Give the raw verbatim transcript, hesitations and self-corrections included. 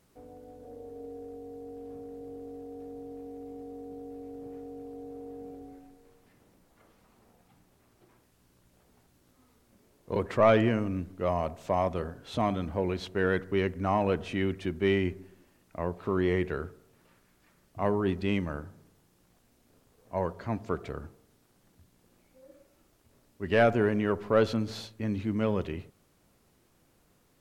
O triune God, Father, Son, and Holy Spirit, we acknowledge you to be our Creator, our Redeemer, our Comforter. We gather in your presence in humility,